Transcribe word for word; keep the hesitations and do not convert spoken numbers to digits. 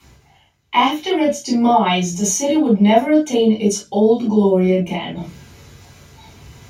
After its demise, the city would never attain its old glory again.